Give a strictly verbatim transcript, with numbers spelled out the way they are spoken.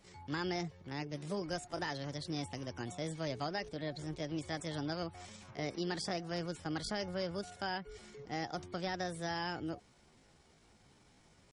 mamy no jakby dwóch gospodarzy, chociaż nie jest tak do końca. Jest wojewoda, który reprezentuje administrację rządową e, i marszałek województwa. Marszałek województwa e, odpowiada za... No,